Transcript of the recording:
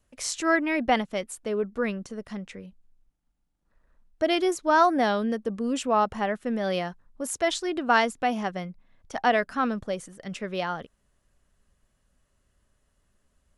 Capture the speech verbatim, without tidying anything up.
extraordinary benefits they would bring to the country. But it is well known that the bourgeois paterfamilia was specially devised by heaven to utter commonplaces and triviality.